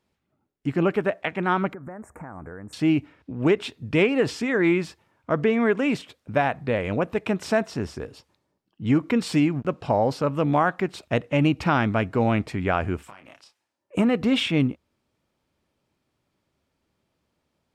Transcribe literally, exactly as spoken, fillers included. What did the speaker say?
You can look at the economic events calendar and see which data series are being released that day and what the consensus is. You can see the pulse of the markets at any time by going to Yahoo Finance. In addition,